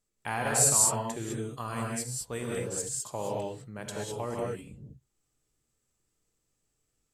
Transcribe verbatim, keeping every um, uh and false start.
Add a song to Ein's playlist called Metal Party.